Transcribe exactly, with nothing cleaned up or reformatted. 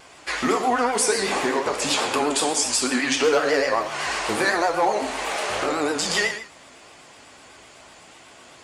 Le rouleau, ça y est, il est reparti dans l'autre sens, il se dirige de l'arrière vers l'avant. Euh, Didier